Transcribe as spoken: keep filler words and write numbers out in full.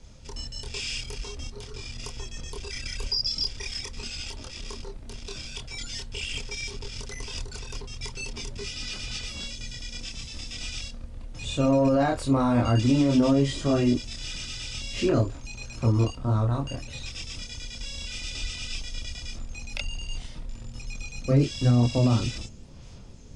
So that's my Arduino Noise Toy shield from Loud Objects. Wait, no, hold on.